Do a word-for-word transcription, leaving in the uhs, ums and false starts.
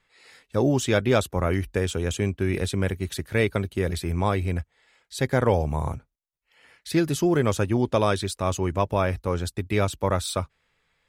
ja uusia diasporayhteisöjä syntyi esimerkiksi kreikankielisiin maihin sekä Roomaan. Silti suurin osa juutalaisista asui vapaaehtoisesti diasporassa,